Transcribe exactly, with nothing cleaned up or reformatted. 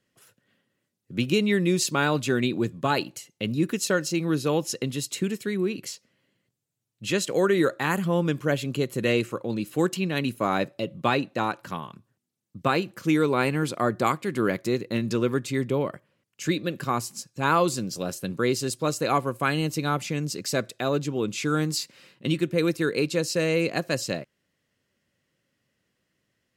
Begin your new smile journey with Byte, and you could start seeing results in just two to three weeks. Just order your at-home impression kit today for only fourteen ninety-five at byte dot com. Byte clear aligners are doctor-directed and delivered to your door. Treatment costs thousands less than braces, plus they offer financing options, accept eligible insurance, and you could pay with your H S A, F S A.